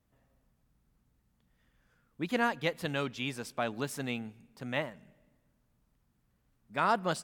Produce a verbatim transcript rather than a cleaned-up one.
We cannot get to know Jesus by listening to men. God must